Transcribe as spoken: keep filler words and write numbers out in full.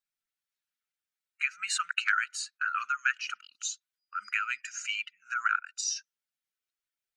Give me some carrots and other vegetables. I'm going to feed the rabbits.